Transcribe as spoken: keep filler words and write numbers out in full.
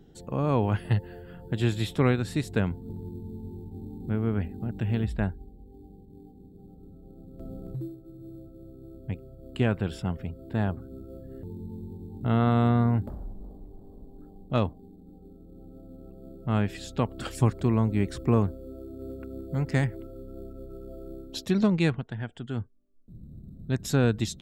Oh, I just destroyed the system. Wait, wait, wait. What the hell is that? I gathered something. Tab. Um. Oh. Oh, if you stop for too long, you explode. Okay. Still don't get what I have to do. Let's uh, destroy.